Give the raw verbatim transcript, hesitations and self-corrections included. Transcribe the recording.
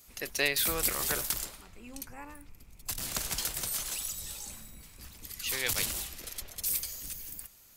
Te, te sube otro, Carlos. Maté un cara. Llegué para ahí.